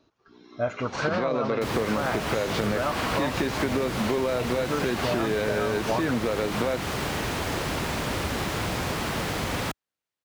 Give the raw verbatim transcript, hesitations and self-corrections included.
Два лабораторних підтверджених. Кількість підозр була двадцять сім, зараз двадцять.